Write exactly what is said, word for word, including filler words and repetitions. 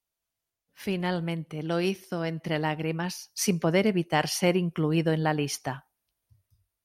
Finalmente lo hizo entre lágrimas, sin poder evitar ser incluido en la lista.